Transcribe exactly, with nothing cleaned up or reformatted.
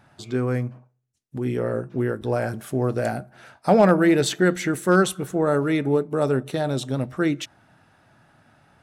is doing. We are we are glad for that. I want to read a scripture first before I read what Brother Ken is going to preach.